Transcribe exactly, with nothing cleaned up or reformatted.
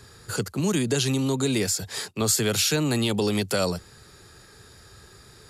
К морю и даже немного леса, но совершенно не было металла.